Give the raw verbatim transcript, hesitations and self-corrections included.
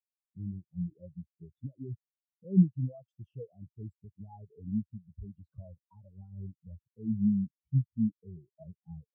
only on the L V Sports Network. And you can watch the show on Facebook Live or YouTube. The page is called Out of Line. That's O U T T A L I